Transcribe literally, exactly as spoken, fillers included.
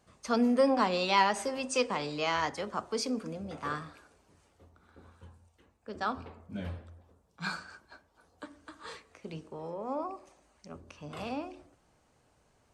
전등 관리야, 스위치 관리야 아주 바쁘신 분입니다. 그죠? 네. 그리고 이렇게